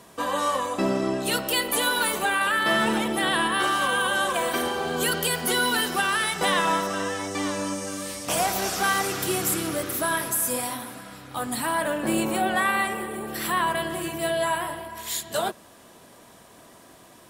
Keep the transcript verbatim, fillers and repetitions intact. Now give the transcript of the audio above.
You can do it right now. You can do it right now. Everybody gives you advice, yeah, on how to live your life, how to live your life. Don't